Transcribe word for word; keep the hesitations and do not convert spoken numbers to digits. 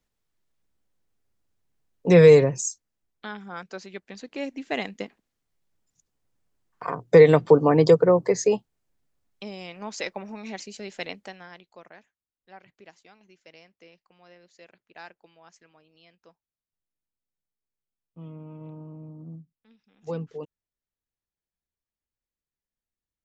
de veras. Ajá, entonces yo pienso que es diferente. Ah, pero en los pulmones yo creo que sí. Eh, no sé, como es un ejercicio diferente nadar y correr. La respiración es diferente, es cómo debe usted respirar, cómo hace el movimiento. Mm, Ujú, sí. buen punto.